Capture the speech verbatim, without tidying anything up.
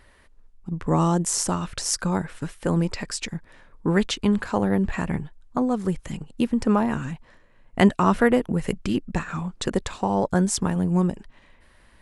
A broad, soft scarf of filmy texture, rich in color and pattern, a lovely thing, even to my eye, and offered it with a deep bow to the tall, unsmiling woman.